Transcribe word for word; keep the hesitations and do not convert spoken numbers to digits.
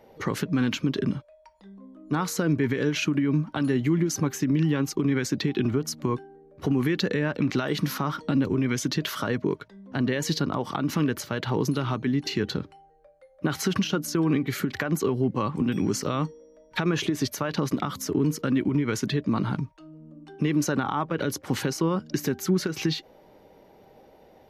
Profit Management inne. Nach seinem B W L-Studium an der Julius-Maximilians-Universität in Würzburg promovierte er im gleichen Fach an der Universität Freiburg, an der er sich dann auch Anfang der zweitausender habilitierte. Nach Zwischenstationen in gefühlt ganz Europa und den U S A kam er schließlich zweitausendacht zu uns an die Universität Mannheim. Neben seiner Arbeit als Professor ist er zusätzlich